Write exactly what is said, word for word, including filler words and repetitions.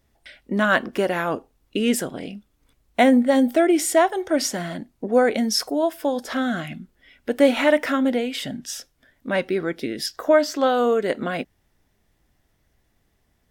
not get out easily. And then thirty-seven percent were in school full-time, but they had accommodations. It might be reduced course load, it might